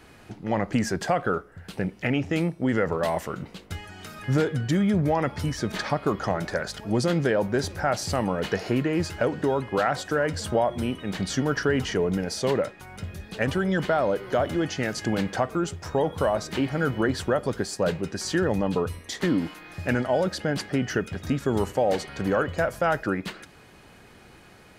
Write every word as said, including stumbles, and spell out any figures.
want a piece of Tucker than anything we've ever offered. The Do You Want a Piece of Tucker contest was unveiled this past summer at the Heydays Outdoor Grass Drag Swap Meet and Consumer Trade Show in Minnesota. Entering your ballot got you a chance to win Tucker's Procross eight hundred race replica sled with the serial number two and an all-expense paid trip to Thief River Falls to the Arctic Cat factory